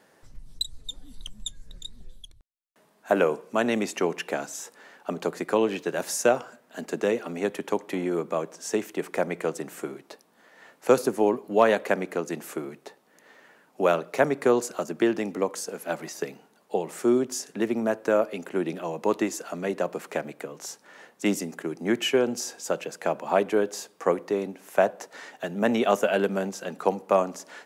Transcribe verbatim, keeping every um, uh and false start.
Hello, my name is George Cass. I'm a toxicologist at EFSA, and today I'm here to talk to you about the safety of chemicals in food. First of all, why are chemicals in food? Well, chemicals are the building blocks of everything. All foods, living matter, including our bodies, are made up of chemicals. These include nutrients, such as carbohydrates, protein, fat, and many other elements and compounds